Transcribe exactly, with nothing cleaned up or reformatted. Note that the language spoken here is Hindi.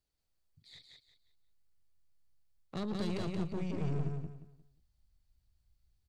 आप बताइए, आपको कोई